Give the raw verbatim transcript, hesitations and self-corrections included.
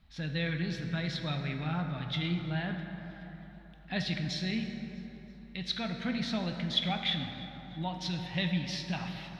So there it is, the bass Wa Wee Wa by G Lab. As you can see, it's got a pretty solid construction, lots of heavy stuff.